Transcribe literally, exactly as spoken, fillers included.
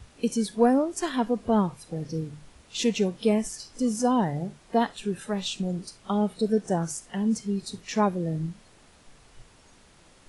It is well to have a bath ready, should your guest desire that refreshment after the dust and heat of travelling.